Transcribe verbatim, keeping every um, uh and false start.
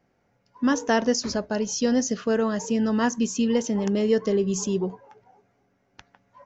Más tarde sus apariciones se fueron haciendo más visibles en el medio televisivo.